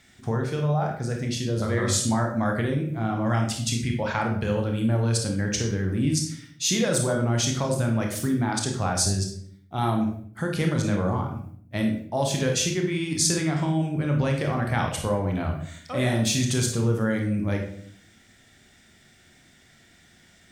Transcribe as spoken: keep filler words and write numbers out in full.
Porterfield a lot because I think she does uh-huh. very smart marketing um, around teaching people how to build an email list and nurture their leads. She does webinars. She calls them like free masterclasses. Um, her camera's never on. And all she does, she could be sitting at home in a blanket on her couch for all we know. Okay. And she's just delivering like